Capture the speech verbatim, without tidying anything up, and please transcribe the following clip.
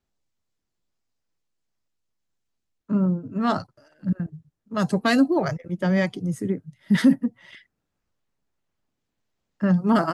うん、まあ、うん。まあ、都会の方がね、見た目は気にするよね。うん、ま